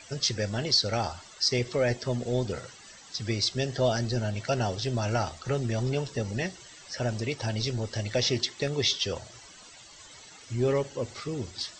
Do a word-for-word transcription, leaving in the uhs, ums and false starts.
너 집에만 있어라. safer at home order. 집에 있으면 더 안전하니까 나오지 말라. 그런 명령 때문에 사람들이 다니지 못하니까 실직된 것이죠. Europe approves.